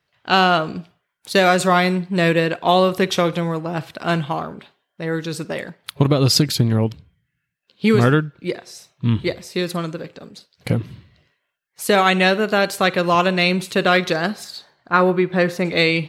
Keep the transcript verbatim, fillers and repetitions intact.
Um, so as Ryan noted, all of the children were left unharmed. They were just there. What about the sixteen-year-old? He was murdered? Yes. Mm. Yes, he was one of the victims. Okay. So I know that that's like a lot of names to digest. I will be posting a